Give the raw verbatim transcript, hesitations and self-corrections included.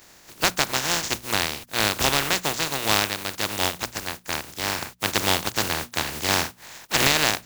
แล้วกลับมาห้าสิบใหม่เออพอมันไม่คงเส้นคงวาเนี่ยมันจะมองพัฒนาการยากมันจะมองพัฒนาการยากอันนี้แหละ